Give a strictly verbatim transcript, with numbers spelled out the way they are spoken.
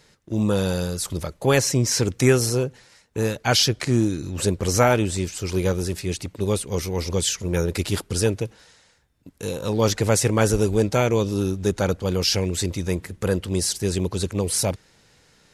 uma segunda vaga. Com essa incerteza, acha que os empresários e as pessoas ligadas, enfim, a este tipo de negócio, aos, aos negócios que aqui representa, a lógica vai ser mais a de aguentar ou de deitar a toalha ao chão, no sentido em que, perante uma incerteza e uma coisa que não se sabe,